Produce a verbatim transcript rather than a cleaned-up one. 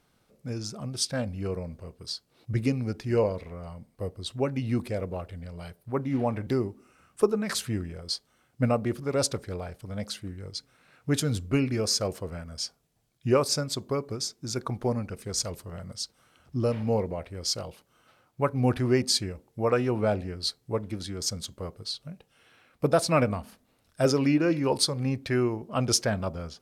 is understand your own purpose. Begin with your uh, purpose. What do you care about in your life? What do you want to do for the next few years? May not be for the rest of your life, for the next few years. Which means build your self-awareness. Your sense of purpose is a component of your self-awareness. Learn more about yourself. What motivates you? What are your values? What gives you a sense of purpose, right? But that's not enough. As a leader, you also need to understand others.